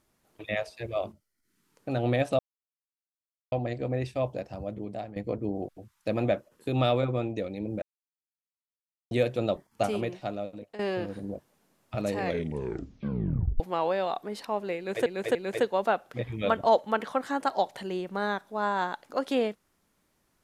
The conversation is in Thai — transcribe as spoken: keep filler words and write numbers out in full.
แมสใช่เปล่าหนังแมสเราไหมก็ไม่ได้ชอบแต่ถามว่าดูได้ไหมก็ดูแต่มันแบบคือมาเวลมันเดี๋ยวนี้มันแบบเยอะจนแบบตาจริงมไม่ทันแล้วเลยเออเออมันแบบอะไรใช่เอ่ยมาเวลอะไม่ชอบเลยรู้ไปสึกรู้ไปสึกรู้ไปสึกว่าแบบไปถึงแบบมันออกมันค่อนข้างจะออกทะเลมากว่าโอเค